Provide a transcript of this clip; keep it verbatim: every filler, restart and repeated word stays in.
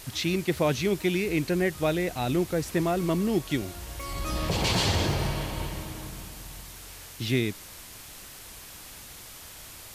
चीन के फौजियों के लिए इंटरनेट वाले आलों का इस्तेमाल ममनू क्यों? ये